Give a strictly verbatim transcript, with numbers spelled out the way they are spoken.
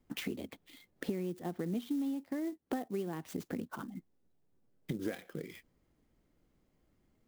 treated. Periods of remission may occur, but relapse is pretty common. Exactly.